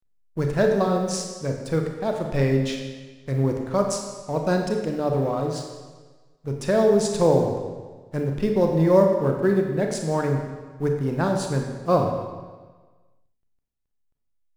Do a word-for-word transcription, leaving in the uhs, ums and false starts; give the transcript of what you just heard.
with headlines that took half a page and with cuts, authentic and otherwise. The tale was told, and the people of New York were greeted next morning with the announcement of